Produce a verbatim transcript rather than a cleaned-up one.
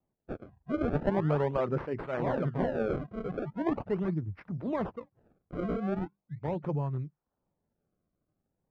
Yapamadılar onlar da seksen yani. Bu maç tadına girdi. Çünkü bu maçta Balkabağ'ın